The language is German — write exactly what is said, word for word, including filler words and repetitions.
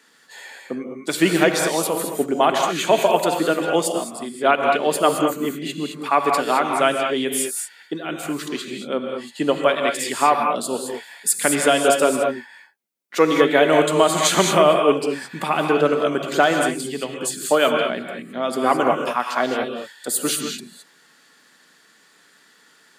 Deswegen halte ich es auch für problematisch und ich hoffe auch, dass wir da noch Ausnahmen sehen werden. Und die Ausnahmen dürfen eben nicht nur die paar Veteranen sein, die wir jetzt in Anführungsstrichen ähm, hier noch bei N X T haben. Also es kann nicht sein, dass dann Johnny Gargano, Tommaso Ciampa und ein paar andere dann noch einmal die Kleinen sind, die hier noch ein bisschen Feuer mit reinbringen. Also wir haben ja noch ein paar kleinere dazwischen.